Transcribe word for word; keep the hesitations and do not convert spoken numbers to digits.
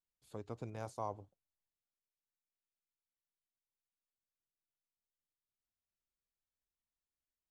الفايتات ان هي صعبة.